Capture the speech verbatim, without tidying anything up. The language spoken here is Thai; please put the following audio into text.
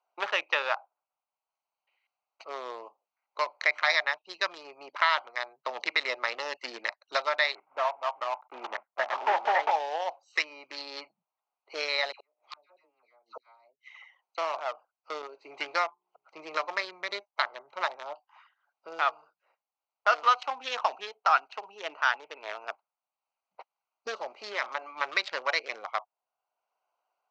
ไม่เคยเจออะเออก็คล้ายๆกันนะพี่ก็มีมีพลาดเหมือนกันตรงที่ไปเรียนไมเนอร์จีนน่ะแล้วก็ได้ด็อกด็อกด็อกจีนน่ะแต่อันอื่นได้ C B A อะไรอย่างเงี้ยมันก็ดูเหมือนกันสุดท้ายก็เออจริงๆก็จริงๆเราก็ไม่ไม่ได้ต่างกันเท่าไหร่นะครับเออแล้วแล้วช่วงพี่ของพี่ตอนช่วงพี่เอ็นทานนี่เป็นไงบ้างครับคือของพี่อ่ะมันมันไม่เชิงว่าได้เอ็นหรอกครับ